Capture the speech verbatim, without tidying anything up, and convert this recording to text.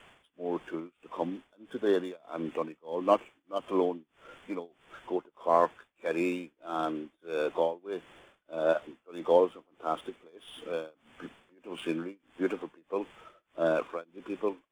more tourists to come into the area and Donegal, not not alone, you know, go to Cork, Kerry and uh, Galway. Uh, Donegal is a fantastic place, uh, beautiful scenery, beautiful people, uh, friendly people,